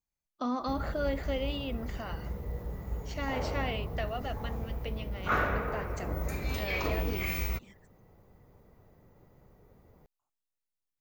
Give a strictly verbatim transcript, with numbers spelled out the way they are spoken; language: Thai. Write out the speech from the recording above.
อ๋ออ๋อเคยเคยได้ยินค่ะใช่ใช่แต่ว่าแบบมันมันเป็นยังไงคะมันต่างจากเอ่อย่าอื่นยังไง